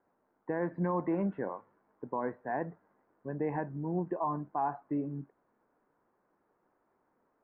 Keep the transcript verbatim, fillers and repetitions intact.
"There's no danger," the boy said, when they had moved on past the